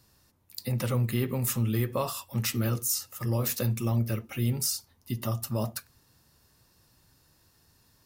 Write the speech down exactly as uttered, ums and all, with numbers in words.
In der Umgebung von Lebach und Schmelz verläuft entlang der Prims die Tatvat.